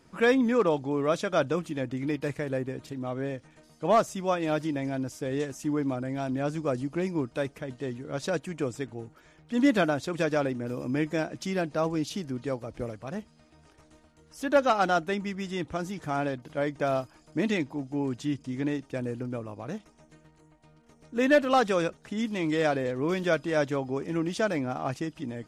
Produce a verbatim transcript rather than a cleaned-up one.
ယူကရိန်းမြို့တော်ကိုရုရှားကဒုံးကျည်နဲ့ဒီကနေ့တိုက်ခိုက်လိုက်တဲ့အချိန်မှာပဲကမ္ဘာ့စီးပွားအင်အားကြီးနိုင်ငံ၂၀ရဲ့အစည်းအဝေးမှာနိုင်ငံအများစုကယူကရိန်းကိုတိုက်ခိုက်တဲ့ရုရှားကျူးကျော်စစ်ကိုပြင်းပြင်းထန်ထန်ရှုတ်ချကြလိမ့်မယ်လို့အမေရိကန်အကြီးတန်းတာဝန်ရှိသူတယောက်ကပြောလိုက်ပါတယ်။စစ်တပ်ကအာဏာသိမ်းပြီးပြီးချင်းဖမ်းဆီးခံရတဲ့ဒါရိုက်တာမင်းထင်ကိုကိုကြီးဒီကနေ့ပြန်လည်လွတ်မြောက်လာပါတယ်။လေနဲ့တလကျော်ခီးနှင်ခဲ့ရတဲ့ရိုဟင်ဂျာတရာကျော်ကိုအင်ဒိုနီးရှားနိုင်ငံအာချေးပြည်နယ်